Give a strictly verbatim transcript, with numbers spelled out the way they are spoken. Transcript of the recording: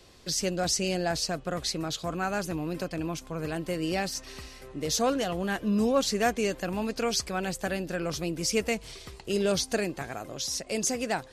Siendo así en las próximas jornadas, de momento tenemos por delante días de sol, de alguna nubosidad y de termómetros que van a estar entre los veintisiete y los treinta grados. Enseguida